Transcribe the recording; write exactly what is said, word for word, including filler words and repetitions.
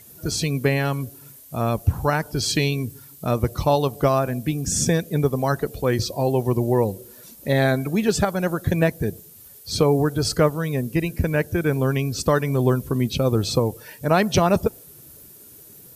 practicing B A M, uh, practicing uh, the call of God, and being sent into the marketplace all over the world. And we just haven't ever connected. So we're discovering and getting connected and learning, starting to learn from each other. So, and I'm Jonathan.